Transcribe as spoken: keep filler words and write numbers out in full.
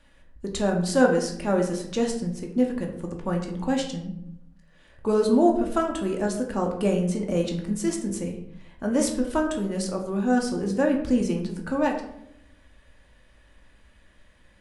The term service carries a suggestion significant for the point in question, grows more perfunctory as the cult gains in age and consistency, and this perfunctoriness of the rehearsal is very pleasing to the correct